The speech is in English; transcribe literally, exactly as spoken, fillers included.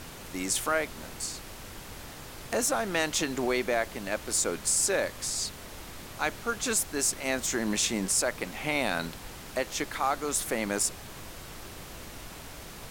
these fragments. As I mentioned way back in episode six, I purchased this answering machine secondhand at Chicago's famous